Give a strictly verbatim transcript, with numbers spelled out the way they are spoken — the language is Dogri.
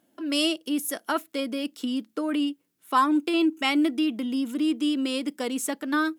क्या में इस हफ्ते दे खीर तोड़ी फाउंटेन पैन्न दी डलीवरी दी मेद करी सकनां ?